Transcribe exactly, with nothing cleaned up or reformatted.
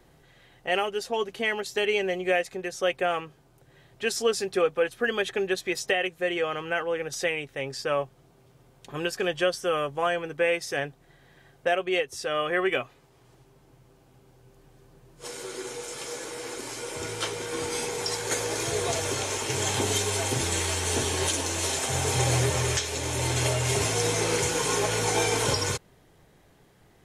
And I'll just hold the camera steady, and then you guys can just like um just listen to it. But it's pretty much going to just be a static video, and I'm not really going to say anything. So I'm just going to adjust the volume and the bass, and that'll be it. So here we go.